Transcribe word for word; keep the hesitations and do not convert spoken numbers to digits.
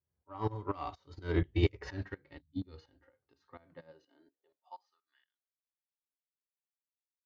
Ronald Ross was noted to be eccentric and egocentric, described as an impulsive man.